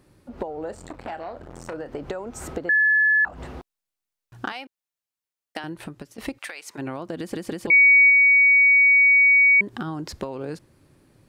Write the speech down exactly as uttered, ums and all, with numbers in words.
bolus to kettle so that they don't spit it out. I gun from Pacific Trace Mineral that is, it is, it is a one ounce bolus.